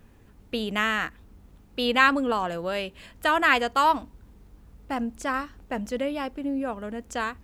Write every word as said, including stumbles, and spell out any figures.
ปีหน้าปีหน้ามึงรอเลยเว้ยเจ้านายจะต้องแปมจ๊ะแปมจะได้ย้ายไปนิวยอร์กแล้วนะจ๊ะ